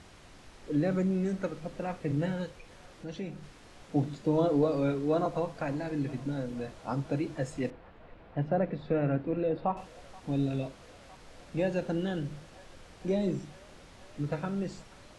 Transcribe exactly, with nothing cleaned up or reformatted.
اللعبة دي إن أنت بتحط لعب في دماغك، ماشي، وبتت- و... و... وأنا أتوقع اللعب اللي في دماغك ده عن طريق أسئلة. هسألك السؤال هتقول لي صح ولا لأ. جاهز يا فنان؟ جاهز؟ متحمس؟